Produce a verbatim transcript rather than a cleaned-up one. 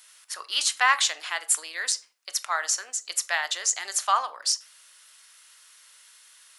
So each faction had its leaders, its partisans, its badges, and its followers.